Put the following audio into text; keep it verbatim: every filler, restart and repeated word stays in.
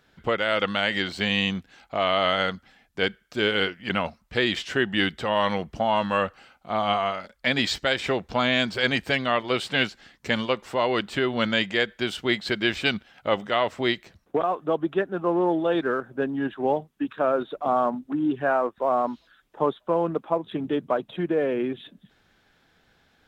put out a magazine uh, that, uh, you know, pays tribute to Arnold Palmer. Uh, any special plans, anything our listeners can look forward to when they get this week's edition of Golf Week? Well, they'll be getting it a little later than usual because um, we have um, postponed the publishing date by two days